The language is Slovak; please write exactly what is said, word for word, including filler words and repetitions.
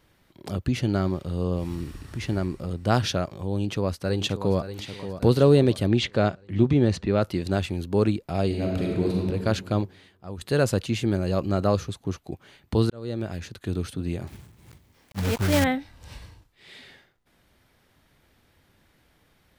Píše nám, um, píše nám Dáša Holničová Starenčaková. Pozdravujeme ťa, Miška, ľubíme spievať v našom zbori aj napriek rôznym prekážkam a už teraz sa tešíme na, na ďalšiu skúšku. Pozdravujeme aj všetkých do štúdia. Ďakujeme.